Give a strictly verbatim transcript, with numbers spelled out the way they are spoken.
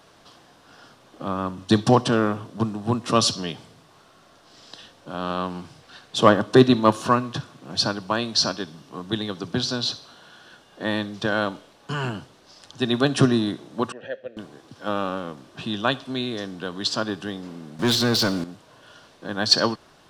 Um, the importer wouldn't, wouldn't trust me. Um, so I paid him up front. I started buying, started building up the business. And um, then eventually, what would happen, uh, he liked me, and uh, we started doing business, and, and I said, I would